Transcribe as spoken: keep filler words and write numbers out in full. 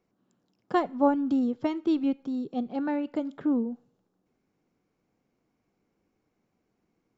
Kat Von D Fenty Beauty and American Crew